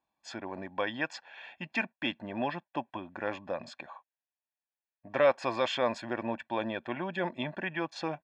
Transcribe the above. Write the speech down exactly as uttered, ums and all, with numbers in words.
Квалифицированный боец и терпеть не может тупых гражданских. Драться за шанс вернуть планету людям им придется